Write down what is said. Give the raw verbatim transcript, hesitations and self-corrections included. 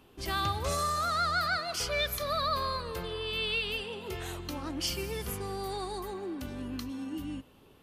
朝往事踪影，往事踪影。